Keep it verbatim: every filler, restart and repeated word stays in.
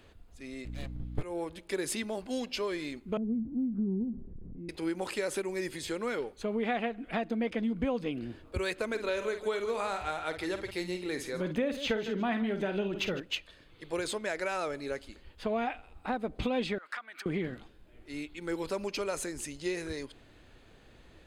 Sí, pero crecimos mucho y, But we, we grew. y tuvimos que hacer un edificio nuevo. So we had, had, had to make a new building. Pero esta me trae recuerdos a, a aquella pequeña iglesia. But this church reminds me of that little church. Y por eso me agrada venir aquí. So I, I have a pleasure coming to here. Y, y me gusta mucho la sencillez de